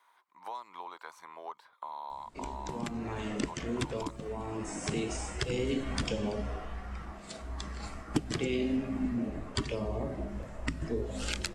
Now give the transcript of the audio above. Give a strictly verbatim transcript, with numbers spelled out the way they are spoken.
One Lolita mode. Uh, uh, one ninety-two dot one sixty-eight dot ten dot two.